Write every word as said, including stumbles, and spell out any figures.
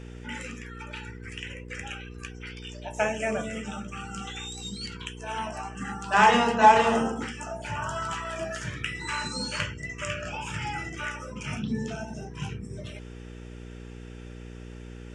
ताड़ियों ताड़ियों